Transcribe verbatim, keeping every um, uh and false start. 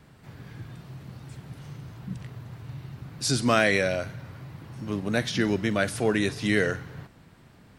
This is my, uh, well, next year will be my fortieth year